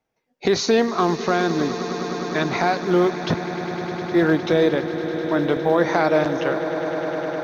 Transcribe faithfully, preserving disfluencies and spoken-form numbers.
He seemed unfriendly, and had looked irritated when the boy had entered.